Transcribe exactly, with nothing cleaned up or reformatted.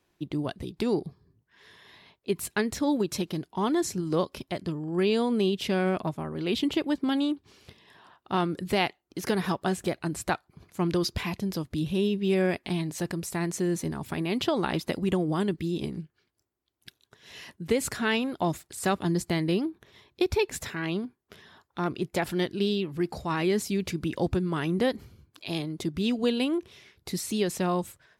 do what they do. It's until we take an honest look at the real nature of our relationship with money um, that is going to help us get unstuck from those patterns of behavior and circumstances in our financial lives that we don't want to be in. This kind of self-understanding, it takes time. Um, it definitely requires you to be open-minded and to be willing to see yourself